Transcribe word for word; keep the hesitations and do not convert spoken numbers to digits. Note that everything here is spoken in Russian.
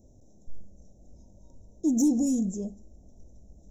иди выйди